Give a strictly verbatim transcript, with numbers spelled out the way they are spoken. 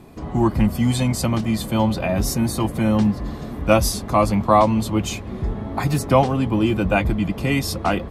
who were confusing some of these films as Sinister films, thus causing problems, which I just don't really believe that that could be the case. I